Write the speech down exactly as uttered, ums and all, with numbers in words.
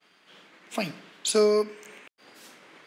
Fine. So